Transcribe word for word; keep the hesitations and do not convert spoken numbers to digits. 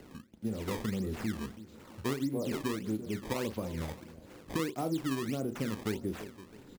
you know, WrestleMania season, or even just the, the, the qualifying matches. So obviously there's not a ton of focus